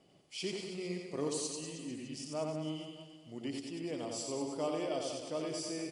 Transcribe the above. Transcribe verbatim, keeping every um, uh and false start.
Všichni prostí i významní mu dychtivě naslouchali a říkali si,